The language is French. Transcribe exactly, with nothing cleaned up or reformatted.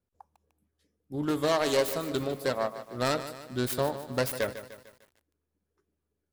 Boulevard Hyacinthe de Montferrat, vingt, deux cents Bastia